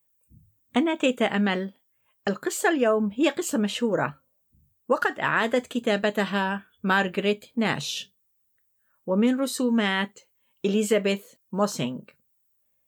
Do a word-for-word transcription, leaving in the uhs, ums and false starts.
أنا تيتا أمل. القصة اليوم هي قصة مشهورة، وقد أعادت كتابتها مارغريت ناش، ومن رسومات إليزابيث موسينغ.